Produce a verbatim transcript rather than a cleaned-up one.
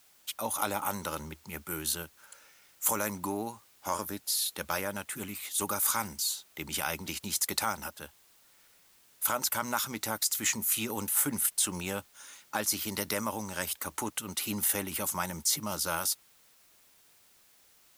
auch alle anderen mit mir böse. Fräulein Go, Horwitz, der Bayer natürlich, sogar Franz, dem ich eigentlich nichts getan hatte. Franz kam nachmittags zwischen vier und fünf zu mir, als ich in der Dämmerung recht kaputt und hinfällig auf meinem Zimmer saß.